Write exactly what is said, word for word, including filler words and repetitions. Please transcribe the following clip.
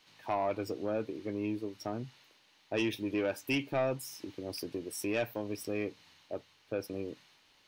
card, as it were, that you're going to use all the time. I usually do S D cards. You can also do the C F, obviously. I personally